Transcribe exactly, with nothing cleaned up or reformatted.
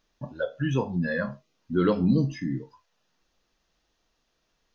la plus ordinaire de leur monture.